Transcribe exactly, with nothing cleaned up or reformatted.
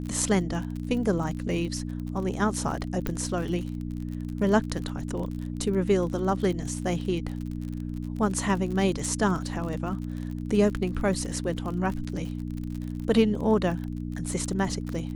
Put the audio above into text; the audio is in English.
The slender, finger-like leaves on the outside opened slowly, reluctant, I thought, to reveal the loveliness they hid. Once having made a start, however, the opening process went on rapidly, but in order and systematically.